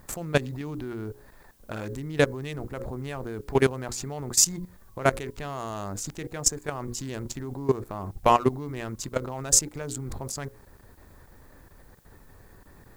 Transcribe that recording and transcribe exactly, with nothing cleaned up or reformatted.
fond de ma vidéo de, euh, des mille abonnés, donc la première de, pour les remerciements. Donc si voilà, quelqu'un si quelqu'un sait faire un petit, un petit logo, enfin pas un logo mais un petit background assez classe Zoom trente-cinq